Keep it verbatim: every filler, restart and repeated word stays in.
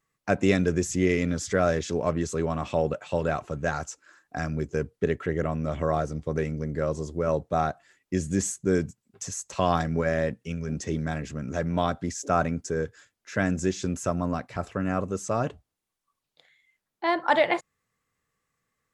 at the end of this year in Australia, she'll obviously want to hold hold out for that, and with a bit of cricket on the horizon for the England girls as well. But is this the just time where England team management, they might be starting to transition someone like Catherine out of the side? Um, I don't necessarily